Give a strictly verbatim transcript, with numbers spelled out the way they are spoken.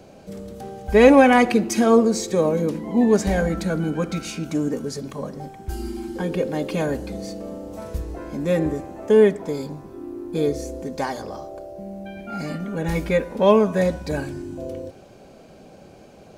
Then when I can tell the story of who was Harriet Tubman, what did she do that was important, I get my characters. And then the third thing is the dialogue. And when I get all of that done,